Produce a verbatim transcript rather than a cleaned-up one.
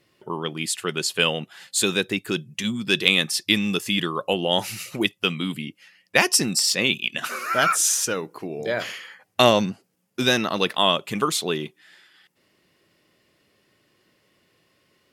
were released for this film so that they could do the dance in the theater along with the movie. That's insane. That's so cool. Yeah. Um, then, uh, like, uh, conversely,